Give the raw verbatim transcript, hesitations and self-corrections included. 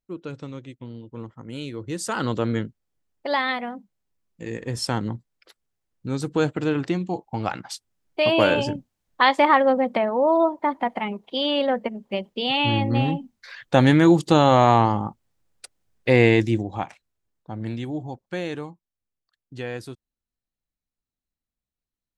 Tú estás estando aquí con, con los amigos y es sano también, Claro, eh, es sano. No se puede perder el tiempo con ganas, no puede decir. sí. Haces algo que te gusta, estás tranquilo, te Ujú. entretiene. También me gusta eh, dibujar. También dibujo, pero ya eso